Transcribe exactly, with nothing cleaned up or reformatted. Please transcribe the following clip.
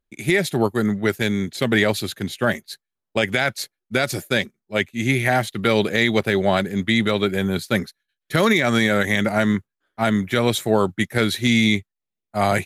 he has to work within, within somebody else's constraints. Like that's, that's a thing. Like he has to build A, what they want, and B, build it in his things. Tony, on the other hand, I'm, I'm jealous for because he, uh,